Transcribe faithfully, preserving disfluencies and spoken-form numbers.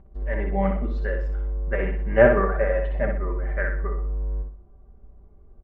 Anyone who says they've never had hamburger helper